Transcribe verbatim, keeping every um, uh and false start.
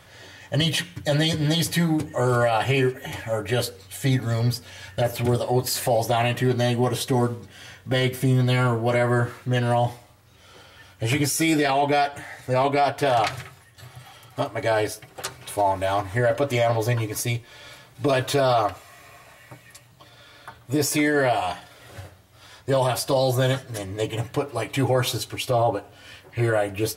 And each and, they, and these two are uh, hay are just feed rooms. That's where the oats falls down into, and they would have stored bag feed in there or whatever mineral. As you can see, they all got they all got. Uh, oh, my guy's falling down. Here, I put the animals in. You can see, but uh, this here. Uh, They all have stalls in it, and they can put like two horses per stall, but here I just